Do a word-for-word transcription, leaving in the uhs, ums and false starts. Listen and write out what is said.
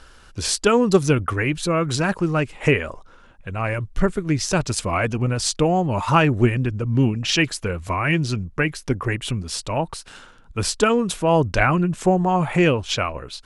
The stones of their grapes are exactly like hail, and I am perfectly satisfied that when a storm or high wind and the moon shakes their vines and breaks the grapes from the stalks, the stones fall down and form our hail showers,